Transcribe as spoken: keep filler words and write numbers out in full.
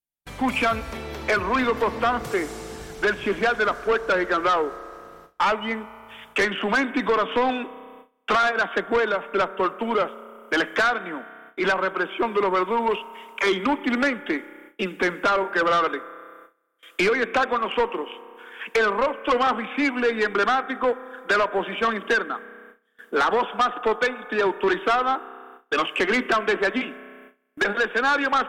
Escuchan el ruido constante del cierre de las puertas y candados. Alguien que en su mente y corazón trae las secuelas de las torturas, del escarnio y la represión de los verdugos que inútilmente intentaron quebrarle. Y hoy está con nosotros el rostro más visible y emblemático de la oposición interna, la voz más potente y autorizada de los que gritan desde allí, desde el escenario más